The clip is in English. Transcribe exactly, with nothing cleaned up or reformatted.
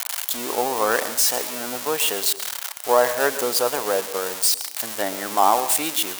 you over and set you in the bushes, where I heard those other red birds, and then your ma will feed you.